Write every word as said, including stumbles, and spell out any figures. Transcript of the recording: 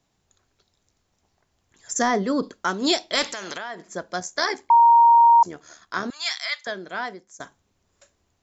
Салют, а мне это нравится. Поставь песню, а мне это нравится.